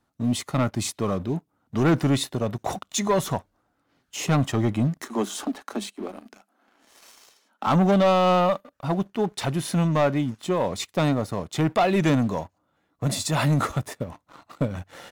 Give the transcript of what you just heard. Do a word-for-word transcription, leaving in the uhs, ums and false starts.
음식 하나 드시더라도 노래 들으시더라도 콕 찍어서 취향 저격인 그것을 선택하시기 바랍니다. 아무거나 하고 또 자주 쓰는 말이 있죠. 식당에 가서 제일 빨리 되는 거. 그건 진짜 아닌 것 같아요.